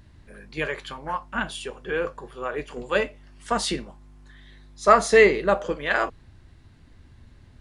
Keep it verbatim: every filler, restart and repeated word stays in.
euh, directement un sur deux que vous allez trouver facilement. Ça, c'est la première.